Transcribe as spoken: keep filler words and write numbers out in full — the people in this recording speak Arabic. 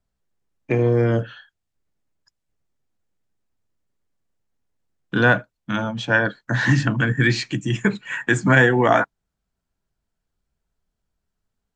آه لا، آه مش عارف عشان ما نهرش كتير. اسمها ايه؟